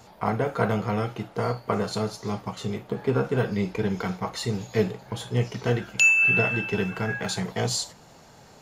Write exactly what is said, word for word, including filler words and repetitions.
ada kadang-kala kita pada saat setelah vaksin itu kita tidak dikirimkan vaksin, eh maksudnya kita di, tidak dikirimkan S M S